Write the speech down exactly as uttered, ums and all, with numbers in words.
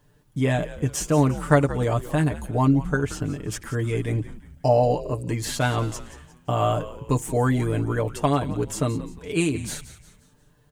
Yet it's still incredibly authentic. One person is creating all of these sounds uh, before you in real time with some aids.